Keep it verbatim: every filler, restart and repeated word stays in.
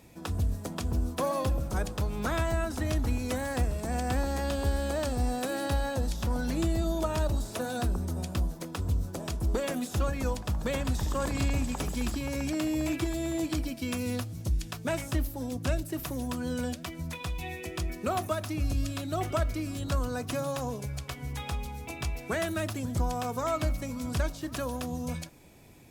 Oh, I put my hands in the air. It's only you I will serve. Baby, sorry, oh, baby, sorry. Yeah, yeah, yeah, yeah, yeah, yeah. Merciful, plentiful. Nobody, nobody, no like you. When I think of all the things that you do,